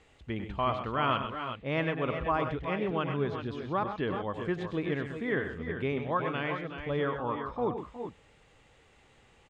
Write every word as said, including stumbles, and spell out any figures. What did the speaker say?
It's being tossed around, and it would apply to anyone who is disruptive or physically interferes with a game organizer, player, or coach.